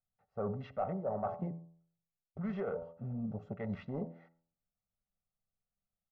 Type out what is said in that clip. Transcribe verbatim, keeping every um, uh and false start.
Ça oblige Paris à en marquer plusieurs pour se qualifier.